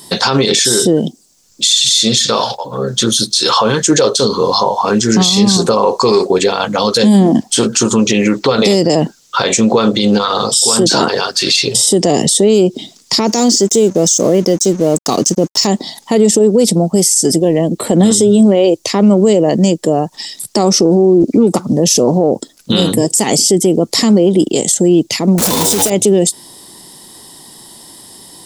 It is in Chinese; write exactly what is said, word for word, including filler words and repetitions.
他们也是行驶到，就是好像就叫郑和号，好像就是行驶到各个国家，然后在这这中间就锻炼海军官兵啊、观察呀这些。是的，所以他当时这个所谓的这个搞这个判，他就说为什么会死这个人，可能是因为他们为了那个到时候入港的时候。那个展示这个潘伟礼，所以他们可能是在这个